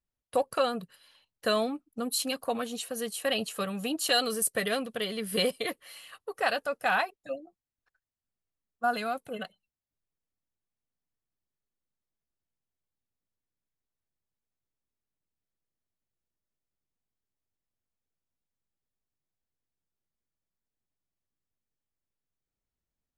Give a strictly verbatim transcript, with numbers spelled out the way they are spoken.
tocando. Então, não tinha como a gente fazer diferente. Foram vinte anos esperando para ele ver o cara tocar, então valeu a pena.